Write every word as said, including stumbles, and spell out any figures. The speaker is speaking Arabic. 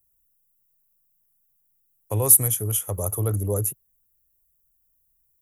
خلاص ماشي يا باشا، هبعتهولك دلوقتي.